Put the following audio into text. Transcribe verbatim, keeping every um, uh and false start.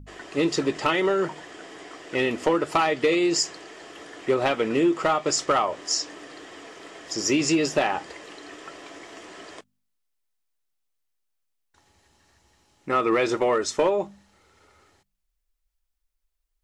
into the timer, and in four to five days you'll have a new crop of sprouts. It's as easy as that. Now the reservoir is full.